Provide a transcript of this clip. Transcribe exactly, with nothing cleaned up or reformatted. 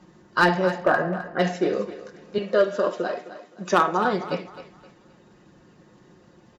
I have done, I feel, in terms of like drama and act.